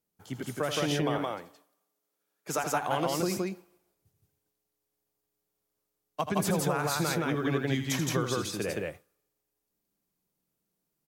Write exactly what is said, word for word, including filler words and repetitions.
Keep it, Keep fresh, it fresh in your mind. Because I, I honestly, up until, up until last, last night, we were going to do two verses today. today.